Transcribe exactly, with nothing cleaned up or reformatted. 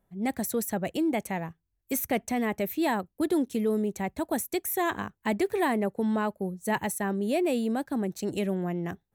na kaso saba'in da tara. Iskar tana tafiya gudun kilomita takwas duk sa'a. A duk ranakun mako za a samu yanayi makamancin irin wannan.